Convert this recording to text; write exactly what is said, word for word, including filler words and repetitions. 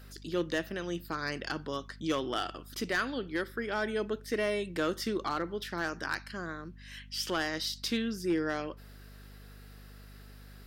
you'll definitely find a book you'll love. To download your free audiobook today, go to audibletrial.com slash two zero.